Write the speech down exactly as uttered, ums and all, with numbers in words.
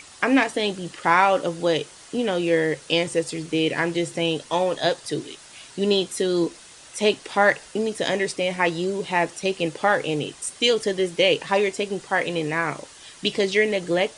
I'm not saying be proud of what, you know, your ancestors did. I'm just saying own up to it. You need to take part. You need to understand how you have taken part in it still to this day, how you're taking part in it now, because you're neglecting